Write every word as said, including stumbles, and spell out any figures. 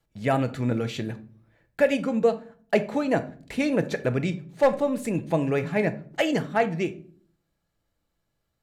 ꯌꯥꯝꯅ ꯊꯨꯅ ꯂꯣꯏꯁꯤꯜꯂꯨ! ꯀꯔꯤꯒꯨꯝꯕ ꯑꯩꯈꯣꯏꯅ ꯊꯦꯡꯅ ꯆꯠꯂꯕꯗꯤ ꯐꯝꯐꯝꯁꯤꯡ ꯐꯪꯂꯣꯏ ꯍꯥꯏꯅ ꯑꯩꯅ ꯍꯥꯏꯗꯨꯗꯤ꯫